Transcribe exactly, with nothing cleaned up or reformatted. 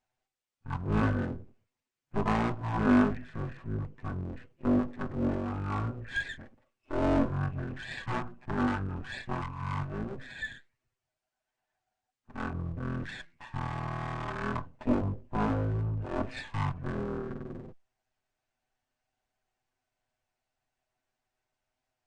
Y bueno, previo a esos últimos cuatro años, ha habido siete años seguidos en los que el campeón ha sido